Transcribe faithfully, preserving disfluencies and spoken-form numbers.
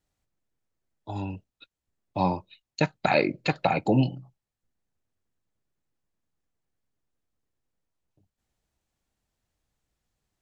ờ, ờ, chắc tại chắc tại cũng